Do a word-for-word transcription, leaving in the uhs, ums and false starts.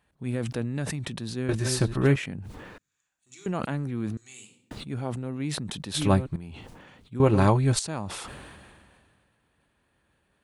We have done nothing to deserve this separation. You are not angry with me. You have no reason to dislike me. You allow yourself.